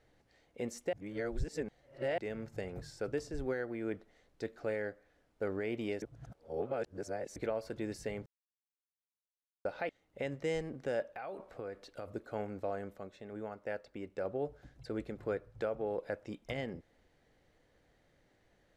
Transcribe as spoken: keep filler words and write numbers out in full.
Instead, we are using dim things. So this is where we would declare the radius. You could also do the same the height. And then the output of the cone volume function, we want that to be a double, so we can put double at the end.